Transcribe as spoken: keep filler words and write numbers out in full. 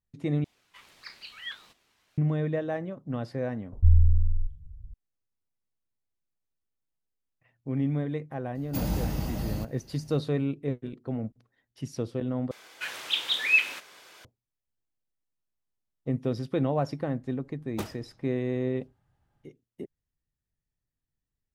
tiene un inmueble al año, no hace daño. Un inmueble al año no hace daño. Sí, se llama- Es chistoso el, el, como chistoso el nombre. Entonces, pues no, básicamente lo que te dice es que eh,